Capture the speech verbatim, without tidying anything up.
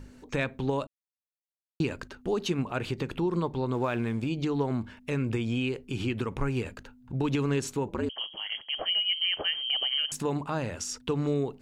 теплооб'єкт, потім архітектурно-планувальним відділом ен де і «Гідропроєкт». Будівництво при АЕС, тому